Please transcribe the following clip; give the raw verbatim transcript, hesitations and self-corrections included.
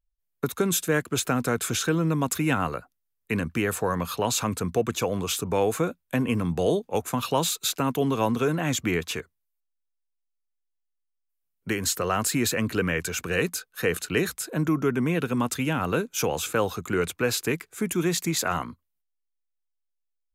Het kunstwerk bestaat uit verschillende materialen. In een peervormig glas hangt een poppetje ondersteboven en in een bol, ook van glas, staat onder andere een ijsbeertje. De installatie is enkele meters breed, geeft licht en doet door de meerdere materialen, zoals felgekleurd plastic, futuristisch aan.